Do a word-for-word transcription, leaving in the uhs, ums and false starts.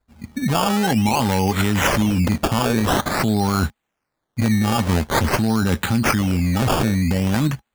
Guatemala is the guitarist for the Mavericks, a Florida country and western band.